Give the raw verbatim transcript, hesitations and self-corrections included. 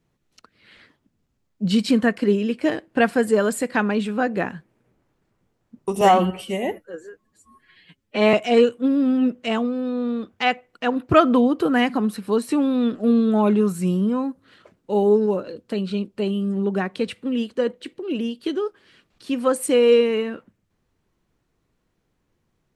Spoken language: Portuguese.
de tinta acrílica para fazer ela secar mais devagar. Usar o quê? É, é, um, é, um, é, é um produto, né? Como se fosse um, um óleozinho, ou tem, gente, tem lugar que é tipo um líquido, é tipo um líquido que você